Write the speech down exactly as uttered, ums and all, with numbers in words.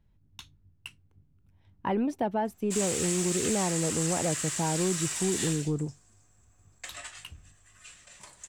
Al-Mustapha Stadium e Nguru ina da no ɗum waɗata taroji fu ɗum Nguru.